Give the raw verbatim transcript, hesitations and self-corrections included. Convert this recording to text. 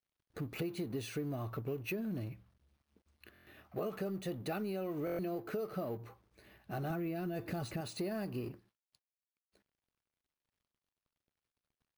completed this remarkable journey. Welcome to Daniel Reno Kirkhope and Ariana Castiaghi.